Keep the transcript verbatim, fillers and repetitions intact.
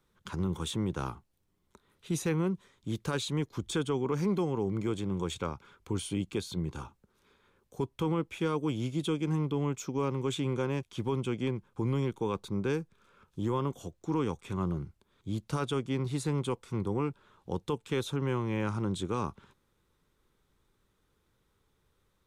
갖는 것입니다. 희생은 이타심이 구체적으로 행동으로 옮겨지는 것이라 볼 수 있겠습니다. 고통을 피하고 이기적인 행동을 추구하는 것이 인간의 기본적인 본능일 것 같은데 이와는 거꾸로 역행하는 이타적인 희생적 행동을 어떻게 설명해야 하는지가